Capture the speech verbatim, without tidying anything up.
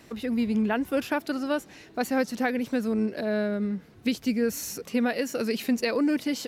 Ob ich irgendwie wegen Landwirtschaft oder sowas, was ja heutzutage nicht mehr so ein ähm, wichtiges Thema ist. Also ich finde es eher unnötig.